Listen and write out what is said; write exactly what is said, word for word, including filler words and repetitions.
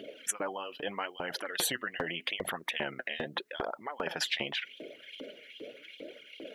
things that I love in my life that are super nerdy came from Tim, and uh, my life has changed.